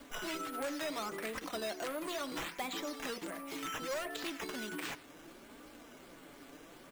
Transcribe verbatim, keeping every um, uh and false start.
Kids Wonder markers color only on special paper. Your kids can